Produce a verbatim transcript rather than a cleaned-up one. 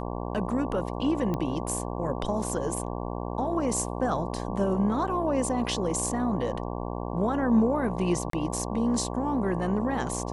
A group of even beats, or pulses, always felt, though not always actually sounded, one or more of these beats being stronger than the rest.